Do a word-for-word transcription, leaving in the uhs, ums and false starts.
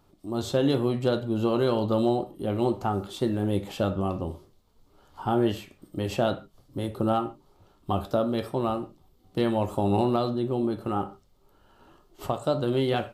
مسئله حجتگذاری آدم یگان تنقیصی نمیکشد مردم. همیشه میشد میکنن، مکتب میخونن، بیمارخانه نزدیکم میکنن. فقط همین یک